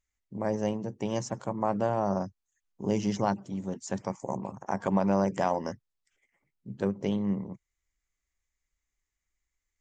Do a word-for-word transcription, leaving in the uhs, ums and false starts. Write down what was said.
mas ainda tem essa camada legislativa, de certa forma, a camada legal, né? Então tem,